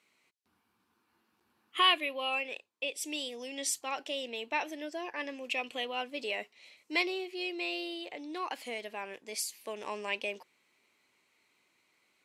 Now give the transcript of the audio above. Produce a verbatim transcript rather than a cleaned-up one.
Hi everyone, it's me, Lunaspark Gaming, back with another Animal Jam Play Wild video. Many of you may not have heard of this fun online game.